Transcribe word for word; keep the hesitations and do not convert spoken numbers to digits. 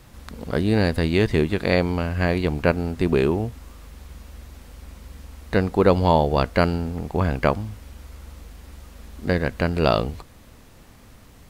Ở dưới này thầy giới thiệu cho các em hai cái dòng tranh tiêu biểu: tranh của đồng hồ và tranh của hàng trống. Đây là tranh lợn.